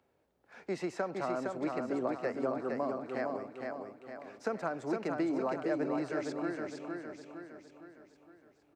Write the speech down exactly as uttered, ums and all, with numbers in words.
You see, sometimes, you see, sometimes we can be like that younger monk, can't we? Can't we? Sometimes we can be like Ebenezer Scrooge.